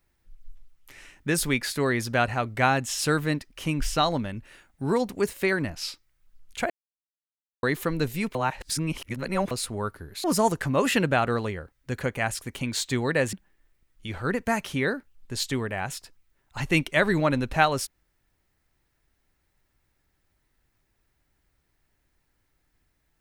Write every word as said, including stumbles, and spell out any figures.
This week's story is about how God's servant, King Solomon, ruled with fairness. Try a story from the viewpoint of workers. What was all the commotion about earlier? The cook asked the king's steward as, "You heard it back here?" the steward asked. "I think everyone in the palace..."